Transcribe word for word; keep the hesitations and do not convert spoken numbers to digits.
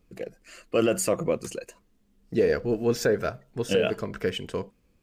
Okay, but let's talk about this later. Yeah, yeah, we'll we'll save that. We'll save yeah. the complication talk.